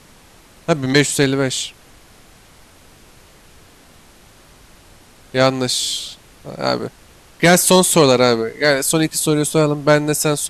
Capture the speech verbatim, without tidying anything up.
Ha bin beş yüz elli beş. Yanlış. Abi. Gel son sorular abi. Gel son iki soruyu soralım. Ben de sen sor.